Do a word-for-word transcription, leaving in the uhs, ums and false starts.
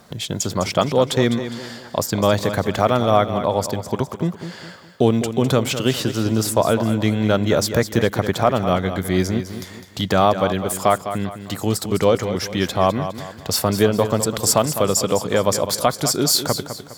ich nenne es jetzt mal Standortthemen, aus dem Bereich der Kapitalanlagen und auch aus den Produkten. Und unterm Strich sind es vor allen Dingen dann die Aspekte der Kapitalanlage gewesen, die da bei den Befragten die größte Bedeutung gespielt haben. Das fanden wir dann doch ganz interessant, weil das ja doch eher was Abstraktes ist.